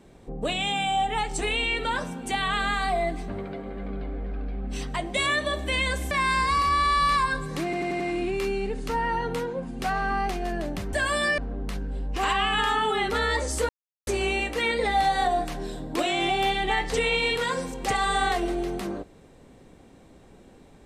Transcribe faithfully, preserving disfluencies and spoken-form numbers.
When I dream of dying, I never feel safe. Wait if I'm on fire. How am I so deep in love when I dream of dying?